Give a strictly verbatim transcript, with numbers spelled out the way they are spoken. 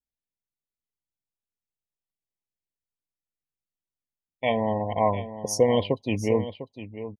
اه اه بس انا ما شفتش بيوم.